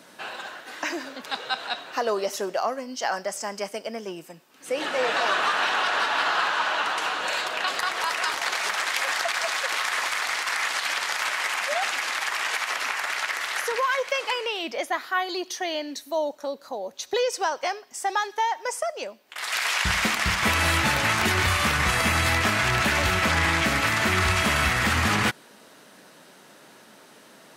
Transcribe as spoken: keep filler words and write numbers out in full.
Hello, you're through the orange. I understand you're thinking of leaving. See, there you go. So what I think I need is a highly trained vocal coach. Please welcome Samantha Masanu.